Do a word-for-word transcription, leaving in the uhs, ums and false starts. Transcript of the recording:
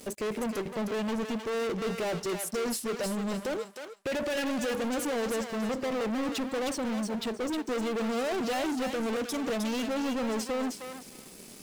es que de pronto compran ese tipo de, de gadgets, lo disfrutan un montón, pero para mí ya es demasiado, ya es como meterle mucho corazón en muchas cosas, entonces digo, no, ya, yo tengo aquí entre amigos, y yo no soy